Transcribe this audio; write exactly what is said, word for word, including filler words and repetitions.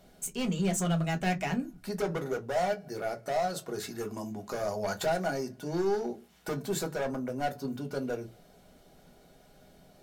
Ini Yasona mengatakan, kita berdebat di ratas, Presiden membuka wacana itu tentu setelah mendengar tuntutan dari